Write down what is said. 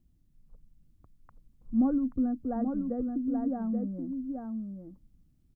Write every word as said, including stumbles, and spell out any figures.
Mɔlu kple kple detsi vi aŋe.